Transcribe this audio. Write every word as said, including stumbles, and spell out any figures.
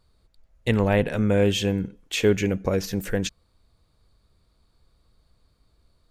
In late immersion, children are placed in French